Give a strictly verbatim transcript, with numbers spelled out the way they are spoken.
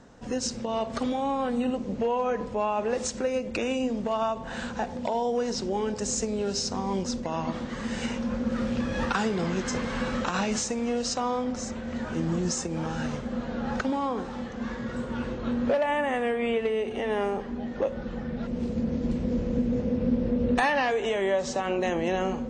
This, Bob, come on, you look bored, Bob. Let's play a game, Bob. I always want to sing your songs, Bob. I know it's a, I sing your songs and you sing mine. Come on. But I don't really, you know, but I never hear your song them, you know.